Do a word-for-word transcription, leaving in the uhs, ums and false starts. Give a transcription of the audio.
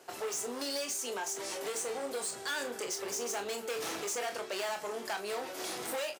Pues milésimas de segundos antes precisamente de ser atropellada por un camión, fue